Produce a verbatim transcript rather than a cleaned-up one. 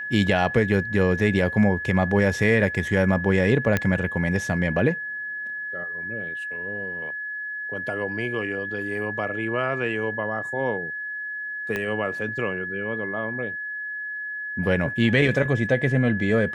Y ya pues yo, yo te diría como qué más voy a hacer, a qué ciudades más voy a ir para que me recomiendes también, ¿vale? Claro, hombre, eso cuenta conmigo. Yo te llevo para arriba, te llevo para abajo, te llevo para el centro, yo te llevo a todos lados, hombre. Bueno, y ve, y otra cosita que se me olvidó, de